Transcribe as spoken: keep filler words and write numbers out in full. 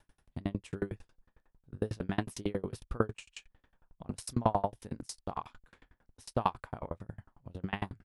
and in truth, this immense ear was perched on a small, thin stalk. The stalk, however, was a man.